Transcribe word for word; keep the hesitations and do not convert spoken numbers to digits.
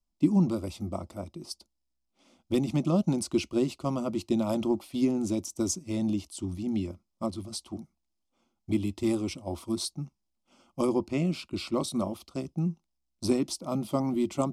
die Unberechenbarkeit ist. Wenn ich mit Leuten ins Gespräch komme, habe ich den Eindruck, vielen setzt das ähnlich zu wie mir. Also was tun? Militärisch aufrüsten? Europäisch geschlossen auftreten? Selbst anfangen wie Trump